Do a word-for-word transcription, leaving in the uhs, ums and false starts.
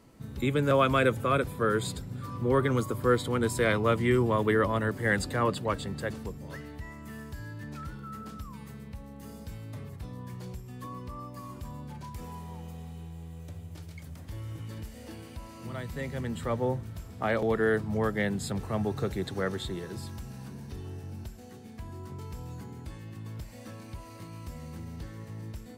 Even though I might have thought at first, Morgan was the first one to say I love you while we were on her parents' couch watching Tech football. When I think I'm in trouble, I order Morgan some crumble cookie to wherever she is.